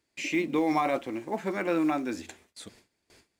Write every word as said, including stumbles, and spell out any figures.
și două maratonuri. O femeie la una de zi.